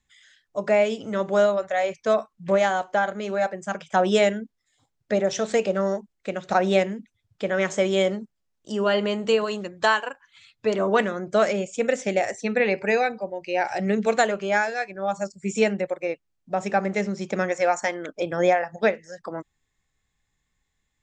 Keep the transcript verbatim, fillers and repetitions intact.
ok, no puedo contra esto, voy a adaptarme y voy a pensar que está bien, pero yo sé que no, que no está bien, que no me hace bien. Igualmente voy a intentar, pero bueno, ento- eh, siempre, se le, siempre le prueban como que a- no importa lo que haga, que no va a ser suficiente, porque básicamente es un sistema que se basa en, en odiar a las mujeres. Entonces, como